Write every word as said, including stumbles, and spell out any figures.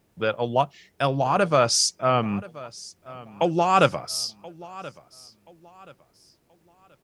that a lot, a lot of us, um, a lot of us, um, a lot of us, a lot of us, a lot of us.